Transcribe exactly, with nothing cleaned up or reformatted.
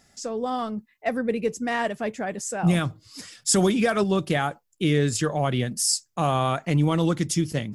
so long, everybody gets mad if I try to sell. Yeah. So what you got to look at is your audience. Uh, and you want to look at two things.